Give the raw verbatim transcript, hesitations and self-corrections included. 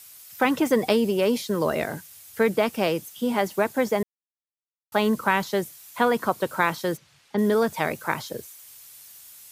Frank is an aviation lawyer. For decades, he has represented plane crashes, helicopter crashes, and military crashes.